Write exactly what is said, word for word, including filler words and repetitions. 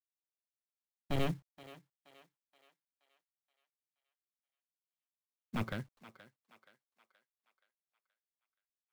Uhum. Ok, ok.